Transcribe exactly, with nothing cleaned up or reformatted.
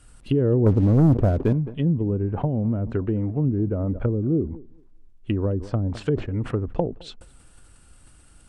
Here was a Marine captain, invalided home after being wounded on Peleliu. He writes science fiction for the pulps.